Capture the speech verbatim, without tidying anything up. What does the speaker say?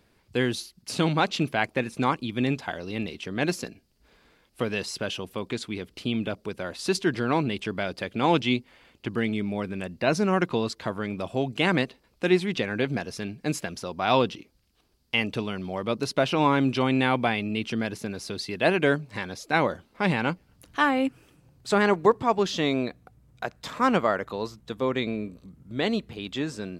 There's so much, in fact, that it's not even entirely a Nature medicine. For this special focus, we have teamed up with our sister journal, Nature Biotechnology, to bring you more than a dozen articles covering the whole gamut that is regenerative medicine and stem cell biology. And to learn more about the special, I'm joined now by Nature Medicine Associate Editor, Hannah Stour. Hi, Hannah. Hi. So, Hannah, we're publishing a ton of articles devoting many pages and